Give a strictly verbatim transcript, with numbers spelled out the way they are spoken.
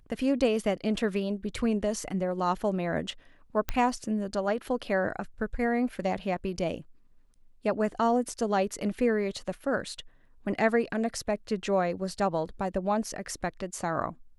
The few days that intervened between this and their lawful marriage were passed in the delightful care of preparing for that happy day, yet with all its delights inferior to the first, when every unexpected joy was doubled by the once expected sorrow.